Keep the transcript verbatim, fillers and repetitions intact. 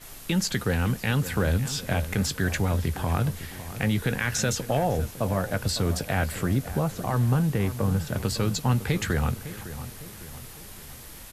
Instagram and Threads at ConspiritualityPod, and you can access all of our episodes ad-free, plus our Monday bonus episodes on Patreon.